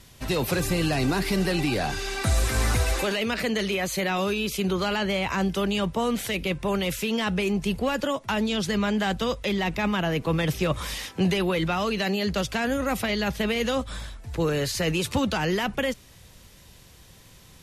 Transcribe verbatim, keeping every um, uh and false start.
Te ofrece la imagen del día. Pues la imagen del día será hoy sin duda la de Antonio Ponce, que pone fin a veinticuatro años de mandato en la Cámara de Comercio de Huelva. Hoy Daniel Toscano y Rafael Acevedo pues se disputan la presidencia.